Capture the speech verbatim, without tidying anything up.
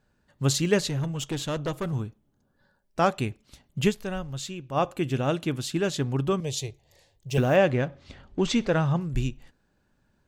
وسیلے سے ہم اس کے ساتھ دفن ہوئے، تاکہ جس طرح مسیح باپ کے جلال کے وسیلہ سے مردوں میں سے جلایا گیا، اسی طرح ہم بھی